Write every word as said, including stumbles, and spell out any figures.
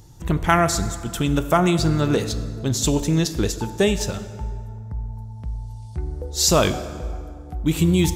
Comparisons between the values in the list when sorting this list of data. So, we can use